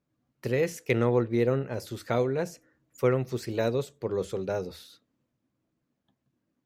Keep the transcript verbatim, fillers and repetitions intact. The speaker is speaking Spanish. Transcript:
Tres que no volvieron a sus jaulas fueron fusilados por los soldados.